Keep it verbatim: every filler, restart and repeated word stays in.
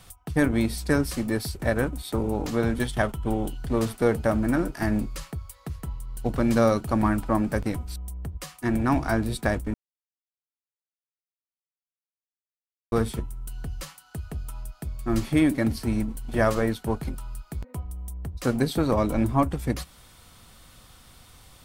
Here we still see this error, so we'll just have to close the terminal and open the command prompt again. And now I'll just type in version. Now here you can see Java is working. So this was all on how to fix